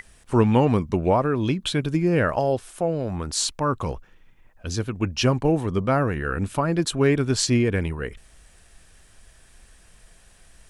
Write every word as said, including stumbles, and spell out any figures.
For a moment the water leaps into the air, all foam and sparkle, as if it would jump over the barrier and find its way to the sea at any rate.